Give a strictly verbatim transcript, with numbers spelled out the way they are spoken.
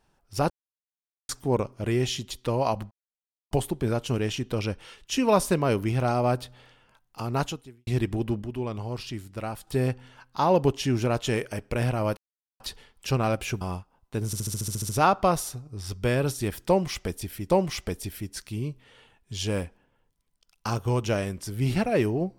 začnú skôr riešiť to, a postupne začnú riešiť to, že či vlastne majú vyhrávať a na čo tie výhry budú, budú len horší v drafte, alebo či už radšej aj prehrávať čo najlepšiu. A ten zápas z Bears je v tom, špecifi- tom špecifický, že ak ho Giants vyhrajú,